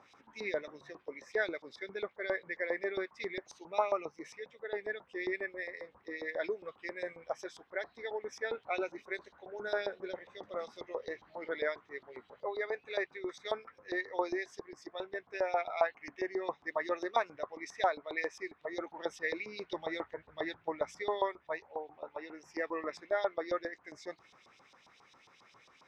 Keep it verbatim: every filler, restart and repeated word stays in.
la función policial, la función de los de Carabineros de Chile, sumado a los dieciocho carabineros que vienen, eh, eh, alumnos que vienen a hacer su práctica policial a las diferentes comunas de la región, para nosotros es muy relevante y es muy importante. Obviamente la distribución eh, obedece principalmente a, a criterios de mayor demanda policial, vale decir, mayor ocurrencia de delitos, mayor, mayor población, may, o mayor densidad poblacional, mayor extensión